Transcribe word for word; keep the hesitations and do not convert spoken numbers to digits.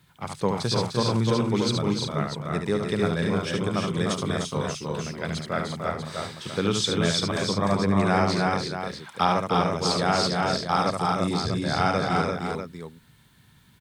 Αυτό, αυτό, αυτό νομίζω είναι πολύ σημαντικό πράγμα. Γιατί ό,τι και να λέμε, όσο και να δουλεύει στον εαυτό σου και να κάνει πράγματα, στο τέλος της ημέρας αυτό το πράγμα δεν μοιράζει. Άρα πολλαπλασιάζει, άρα φοβίζεται, άρα διωγγεί.